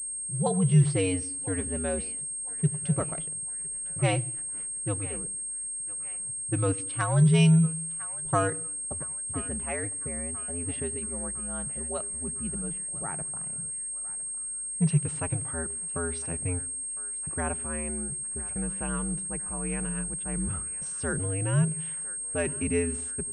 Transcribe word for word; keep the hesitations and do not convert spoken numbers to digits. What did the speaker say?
what would you say is sort of the most, two, two-part question, okay? No, we don't. The most challenging part of this entire experience, any of the shows that you've been working on, and what would be the most gratifying? I'm going to take the second part first. I think gratifying is going to sound like Pollyanna, which I'm certainly not, but it is the